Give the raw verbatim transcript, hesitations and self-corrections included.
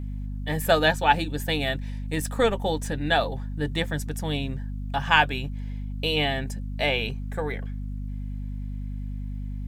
And so that's why he was saying it's critical to know the difference between a hobby and a career.